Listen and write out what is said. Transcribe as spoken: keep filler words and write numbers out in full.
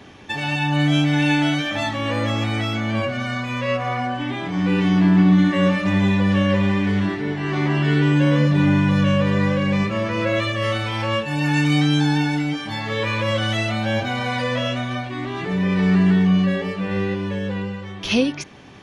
Cake